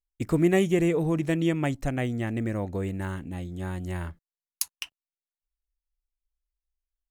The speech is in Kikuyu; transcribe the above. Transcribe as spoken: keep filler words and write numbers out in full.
ikũmi na igĩrĩ ũhũrithanie maita na inya nĩ mĩrongo ĩna na inyanya.